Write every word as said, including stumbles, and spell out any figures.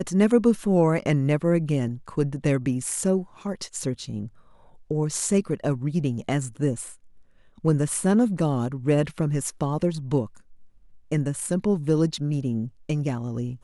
Never before and never again could there be so heart-searching or sacred a reading as this, when the Son of God read from his Father's book in the simple village meeting in Galilee.